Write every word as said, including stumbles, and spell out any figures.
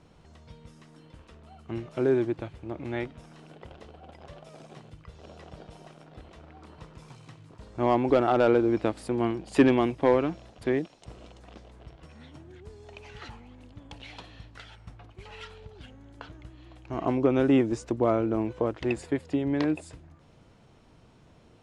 and a little bit of nutmeg. Now I'm going to add a little bit of cinnamon, cinnamon powder to it. Now I'm going to leave this to boil down for at least fifteen minutes.